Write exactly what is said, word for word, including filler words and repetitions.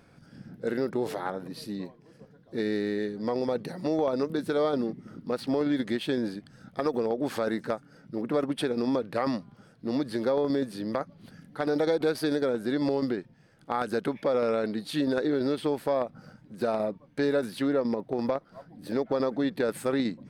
rino tovhara the sea. E, mamwe madhamu anobetsera vanhu masmall irrigations anogona kuvharika nokuti vari kuchera nomumadhamu nomudzinga medzimba. Kana ndakaita sene kana dziri mombe dzatoparara ndichina ivo zvinosofa dzapera dzichiwira mumakomba dzinokwana kuita three.